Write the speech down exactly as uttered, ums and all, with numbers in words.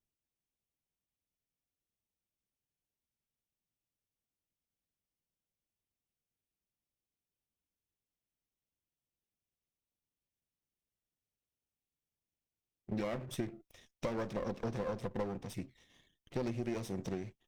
Ya, sí. Te hago otra, otra, otra otra pregunta, sí. ¿Qué elegirías entre